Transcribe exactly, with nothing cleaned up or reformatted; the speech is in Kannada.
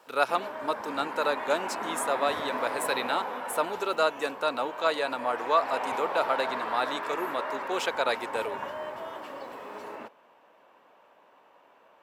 ರಹಮ್ ಮತ್ತು ನಂತರ ಗಂಜ್ ಇ ಸವಾಯಿ ಎಂಬ ಹೆಸರಿನ ಸಮುದ್ರದಾದ್ಯಂತ ನೌಕಾಯಾನ ಮಾಡುವ ಅತಿದೊಡ್ಡ ಹಡಗಿನ ಮಾಲೀಕರು ಮತ್ತು ಪೋಷಕರಾಗಿದ್ದರು.